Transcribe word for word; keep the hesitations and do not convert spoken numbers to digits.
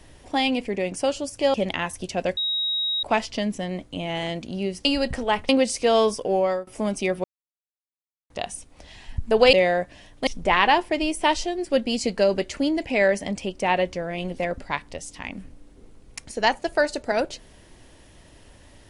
Playing, if you're doing social skills, you can ask each other questions and, and use, you would collect language skills or fluency or voice practice. The way their data for these sessions would be to go between the pairs and take data during their practice time. So that's the first approach.